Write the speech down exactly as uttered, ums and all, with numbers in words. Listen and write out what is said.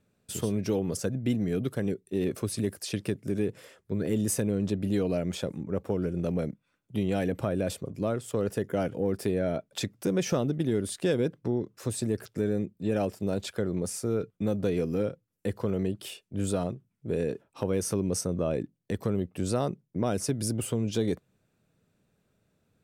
sonucu olmasaydı bilmiyorduk. Hani e, fosil yakıt şirketleri bunu elli sene önce biliyorlarmış raporlarında ama dünya ile paylaşmadılar. Sonra tekrar ortaya çıktı ve şu anda biliyoruz ki evet, bu fosil yakıtların yer altından çıkarılmasına dayalı ekonomik düzen ve havaya salınmasına dair ekonomik düzen maalesef bizi bu sonuca getirdi.